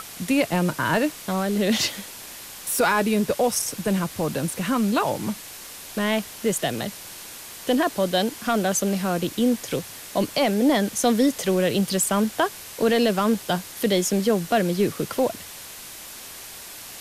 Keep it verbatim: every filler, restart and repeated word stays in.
det än är, ja, eller hur? Så är det ju inte oss den här podden ska handla om. Nej, det stämmer. Den här podden handlar, som ni hörde i intro, om ämnen som vi tror är intressanta och relevanta för dig som jobbar med djursjukvård.